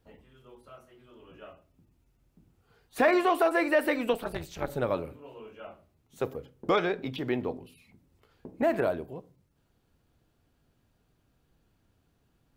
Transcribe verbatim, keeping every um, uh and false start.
sekiz yüz doksan sekiz olur hocam. sekiz yüz doksan sekizden sekiz yüz doksan sekiz çıkarsa ne kalır? Sıfır olur hocam. Sıfır. Bölü iki bin dokuz. Nedir Ali bu?